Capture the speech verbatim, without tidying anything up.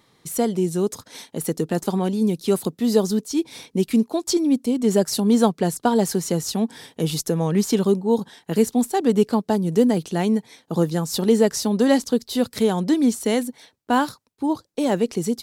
Celle des autres, cette plateforme en ligne qui offre plusieurs outils, n'est qu'une continuité des actions mises en place par l'association. Justement, Lucille Regour, responsable des campagnes de Nightline, revient sur les actions de la structure créée en deux mille seize par, pour et avec les étudiants.